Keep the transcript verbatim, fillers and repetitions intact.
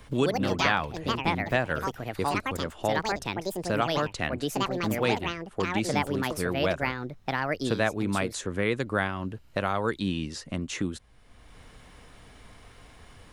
would no doubt have been better if we could have halted, set up our tent, and waited for decently clear weather, so that we might survey the ground at our ease and choose.